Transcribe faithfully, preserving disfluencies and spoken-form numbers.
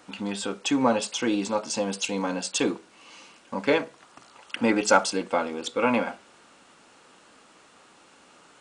So two minus three is not the same as three minus two. Okay? Maybe its absolute value is, but anyway.